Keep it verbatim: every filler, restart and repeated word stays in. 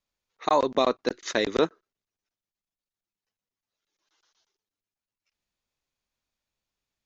How about that favor?